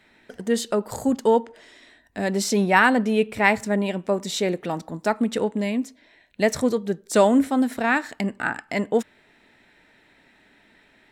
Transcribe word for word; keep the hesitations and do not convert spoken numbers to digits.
Dus ook goed op uh, de signalen die je krijgt wanneer een potentiële klant contact met je opneemt. Let goed op de toon van de vraag en, uh, en of